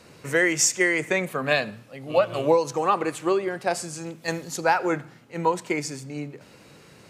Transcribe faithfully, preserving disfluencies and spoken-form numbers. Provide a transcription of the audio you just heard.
very scary thing for men. Like, what mm-hmm. in the world is going on? But it's really your intestines, and, and so that would, in most cases, need